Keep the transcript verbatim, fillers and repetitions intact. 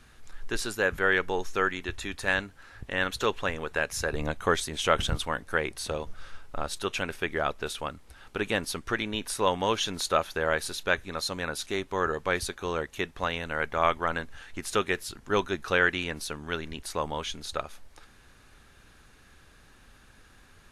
This is that variable thirty to two ten, and I'm still playing with that setting. Of course, the instructions weren't great, so uh, still trying to figure out this one. But again, some pretty neat slow motion stuff there. I suspect, you know, somebody on a skateboard or a bicycle or a kid playing or a dog running, you'd still get some real good clarity and some really neat slow motion stuff.